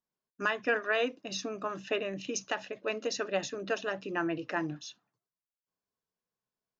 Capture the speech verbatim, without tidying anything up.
Michael Reid es un conferencista frecuente sobre asuntos latinoamericanos.